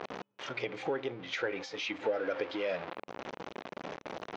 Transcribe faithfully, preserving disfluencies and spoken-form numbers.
Okay, before we get into trading, since you brought it up again,